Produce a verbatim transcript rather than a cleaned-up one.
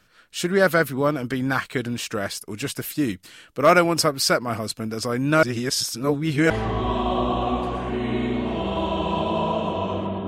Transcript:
Should we have everyone and be knackered and stressed, or just a few? But I don't want to upset my husband, as I know he is...